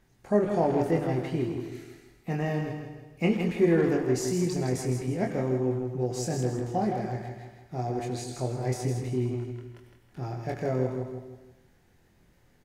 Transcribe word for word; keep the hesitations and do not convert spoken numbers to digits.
protocol within I P. And then any computer that receives an I C M P echo will, will send a reply back, uh, which is called an I C M P uh, echo